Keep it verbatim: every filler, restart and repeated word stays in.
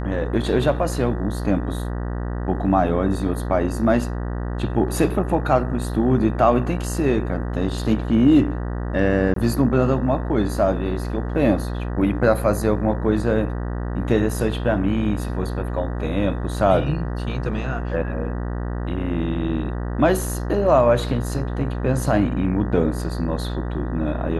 É, eu, já- eu já passei alguns tempos um pouco maiores em outros países, mas, tipo, sempre foi focado pro estudo e tal, e tem que ser, cara. A gente tem que ir é, vislumbrando alguma coisa, sabe? É isso que eu penso. Tipo, ir pra fazer alguma coisa interessante pra mim, se fosse pra ficar um tempo, sabe? Sim, sim, também acho. E... Mas, sei lá, eu acho que a gente sempre tem que pensar em, em mudanças no nosso futuro, né? Aí